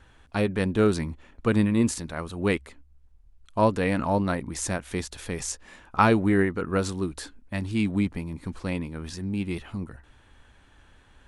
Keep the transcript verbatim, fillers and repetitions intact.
I had been dozing, but in an instant I was awake. All day and all night we sat face to face, I weary but resolute, and he weeping and complaining of his immediate hunger.